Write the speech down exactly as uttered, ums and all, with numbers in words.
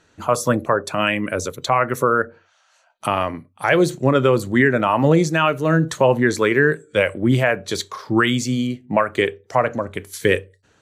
hustling part-time as a photographer. Um, I was one of those weird anomalies. Now I've learned twelve years later that we had just crazy market, product market fit